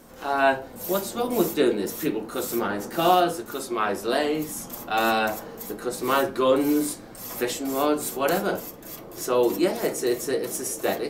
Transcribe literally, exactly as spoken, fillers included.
Uh, what's wrong with doing this? People customise cars, they customise lace, uh, they customise guns, fishing rods, whatever. So yeah, it's it's a, it's aesthetic.